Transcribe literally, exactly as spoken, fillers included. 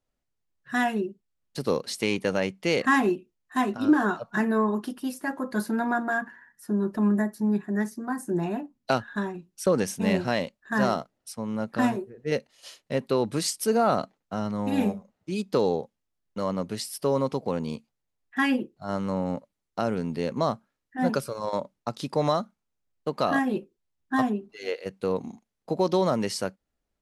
はい。ちょっとしていただいて、はい。はい。あ、今、あの、お聞きしたことそのまま、その友達に話しますね。あ、はい。そうですね。ええ、はい。じはい。ゃあ、そんな感じはい。で、えっと、物質が、あええ、の、ビートのあの物質棟のところに、はい。あの、あるんで、まあ、なんかはい。その、空きコマとかはい。あはい。って、えっと、ここどうなんでしたっ